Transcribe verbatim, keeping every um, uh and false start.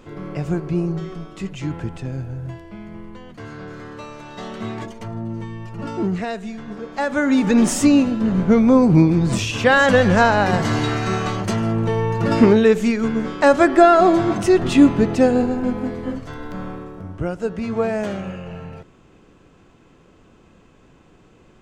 ever been to Jupiter? Have you ever even seen her moons shining high? Well, if you ever go to Jupiter, brother, beware.